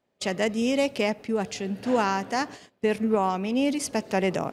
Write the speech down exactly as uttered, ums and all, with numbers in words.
C'è da dire che è più accentuata per gli uomini rispetto alle donne.